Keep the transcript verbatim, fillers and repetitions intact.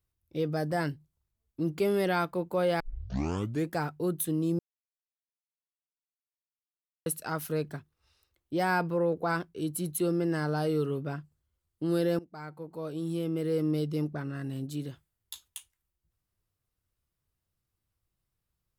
Ibadan, nke nwere akụkọ ya dịka otu n'ime West Africa, ya bụrụkwa etiti omenala Yoruba, nwere mkpa akụkọ ihe mere eme dị mkpa na Naịjirịa.